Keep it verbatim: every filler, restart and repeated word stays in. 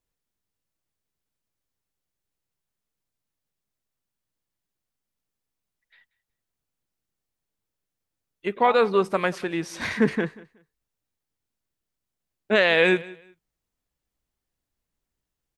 E qual das duas tá mais feliz? É,